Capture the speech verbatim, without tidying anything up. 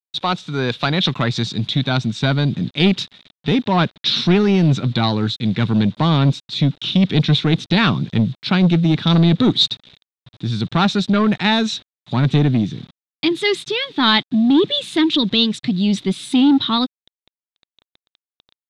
response to the financial crisis in two thousand seven and eight, they bought trillions of dollars in government bonds to keep interest rates down and try and give the economy a boost. This is a process known as quantitative easing. And so Stan thought maybe central banks could use the same policy